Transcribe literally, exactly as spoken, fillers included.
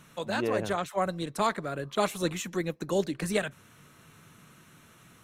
Oh, that's yeah. why Josh wanted me to talk about it. Josh was like, you should bring up the gold dude because he had a